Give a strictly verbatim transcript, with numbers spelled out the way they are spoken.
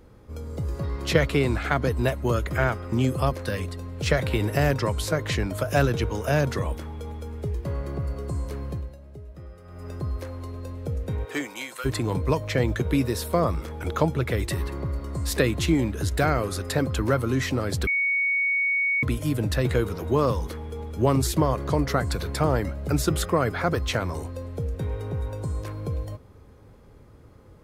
Check-in Habit Network app new update. Check-in airdrop section for eligible airdrop. Who knew voting on blockchain could be this fun and complicated? Stay tuned as DAOs attempt to revolutionize, maybe even take over the world, one smart contract at a time, and subscribe Habit channel.